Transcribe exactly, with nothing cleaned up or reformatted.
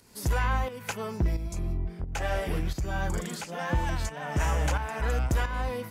Slide for me, hey. When you slide, when you slide, when you slide, I'll ride or die